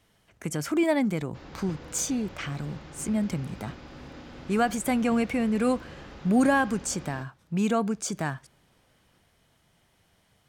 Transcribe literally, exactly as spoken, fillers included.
그저 소리나는 대로 부치다로 쓰면 됩니다. 이와 비슷한 경우의 표현으로 몰아붙이다, 밀어붙이다,